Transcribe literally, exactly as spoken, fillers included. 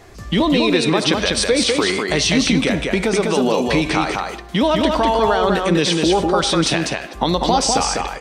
You'll need, You'll need as much as of that space free, free as you, as you can, can get because, because of the low peak height. height. You'll have You'll to crawl, crawl around, around in this four-person tent. tent. On the plus, plus side, side,